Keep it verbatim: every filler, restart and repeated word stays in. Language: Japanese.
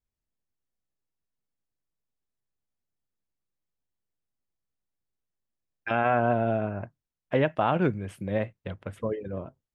ああ、あ、やっぱあるんですね。やっぱそういうのは。